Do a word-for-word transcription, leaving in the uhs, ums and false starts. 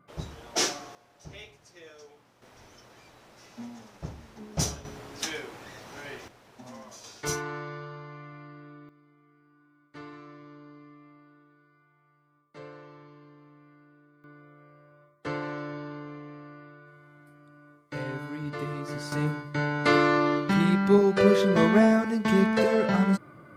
Take two. One, two, three, four. Every day's the same. People pushing around and kick their honest.